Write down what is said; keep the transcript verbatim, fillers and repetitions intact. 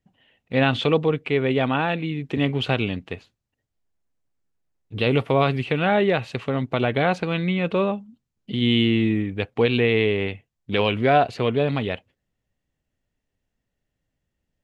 Eran solo porque veía mal y tenía que usar lentes. Y ahí los papás dijeron, ah, ya, se fueron para la casa con el niño y todo. Y después le, le volvió a- se volvió a desmayar.